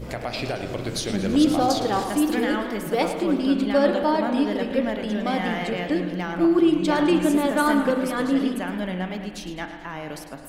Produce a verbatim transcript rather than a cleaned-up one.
capacità di protezione dello spazio. L'astronauta è stato accolto a Milano dal comando della prima regione aerea di Milano. Sia specializzando nella medicina aerospaziale.